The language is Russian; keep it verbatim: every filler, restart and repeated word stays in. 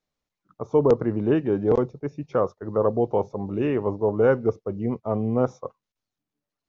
Особая привилегия делать это сейчас, когда работу Ассамблеи возглавляет господин ан-Нессер.